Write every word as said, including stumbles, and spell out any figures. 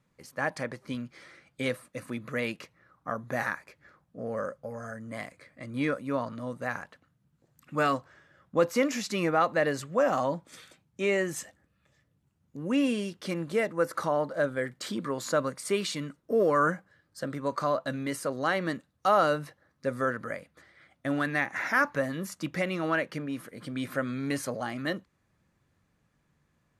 It's that type of thing if if we break our back or or our neck. And you you all know that. Well, what's interesting about that as well is we can get what's called a vertebral subluxation, or some people call it a misalignment of the vertebrae. And when that happens, depending on what it can be, it can be from misalignment,